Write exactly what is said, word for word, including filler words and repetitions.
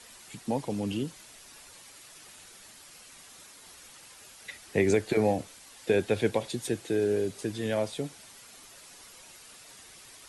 gratuitement, comme on dit. Exactement. T'as, t'as fait partie de cette, euh, de cette génération?